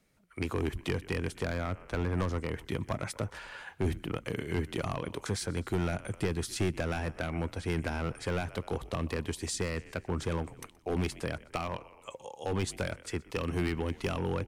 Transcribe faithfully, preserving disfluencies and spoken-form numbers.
niin yhtiöt tietysti ajaa tällaisen osakeyhtiön parasta yhtiöhallituksessa, niin kyllä tietysti siitä lähdetään, mutta siitähän se lähtökohta on tietysti se, että kun siellä on omistajat, taho, omistajat sitten on hyvinvointialueet,